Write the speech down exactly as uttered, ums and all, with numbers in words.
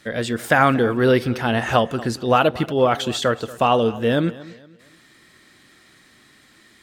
as your founder really can kind of help, because a lot of people will actually start to follow them